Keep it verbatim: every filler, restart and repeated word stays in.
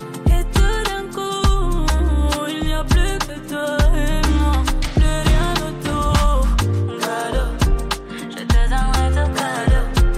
Et tout d'un coup, il n'y a plus que toi et moi, plus rien autour. Cadeau, je te donnerai tout cadeau.